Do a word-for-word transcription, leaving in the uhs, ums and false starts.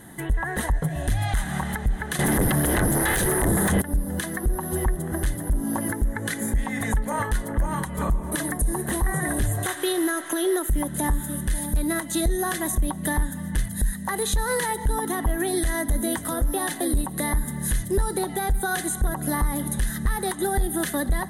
Energy love I speak up. I do show like God have a real love that they copy a belita. No they beg for the spotlight. I they glow even for that